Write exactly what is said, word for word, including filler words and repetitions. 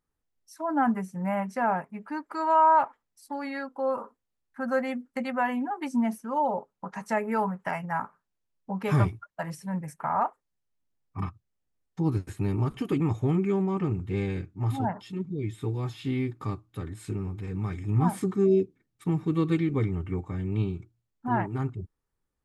そうなんですね。じゃあ、ゆくゆくは、そういう、こう、フードデリバリーのビジネスをこう立ち上げようみたいなご計画だっはい。たりするんですか？あ、そうですね。まあちょっと今本業もあるんで、まあそっはい。ちの方忙しかったりするので、まあ今はい。すぐそのフードデリバリーの業界に、うはい。ん、なんていうの